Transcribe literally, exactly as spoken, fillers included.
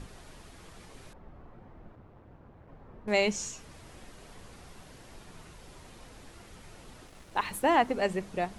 ماشي. احسها هتبقى زفرة.